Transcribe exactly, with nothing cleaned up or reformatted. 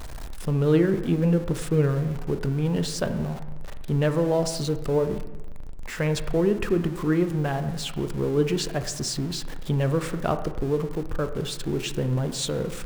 Familiar even to buffoonery with the meanest sentinel, he never lost his authority. Transported to a degree of madness with religious ecstasies, he never forgot the political purpose to which they might serve.